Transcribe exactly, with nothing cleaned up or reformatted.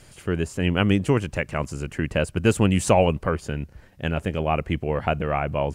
for the same. I mean, Georgia Tech counts as a true test, but this one you saw in person, and I think a lot of people were, had their eyeballs